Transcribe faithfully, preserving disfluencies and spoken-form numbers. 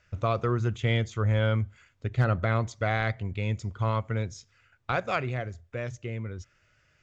I thought there was a chance for him to kind of bounce back and gain some confidence. I thought he had his best game of his